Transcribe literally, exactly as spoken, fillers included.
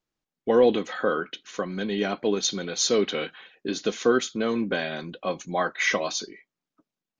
World of Hurt from Minneapolis, Minnesota is the first known band of Mark Chaussee.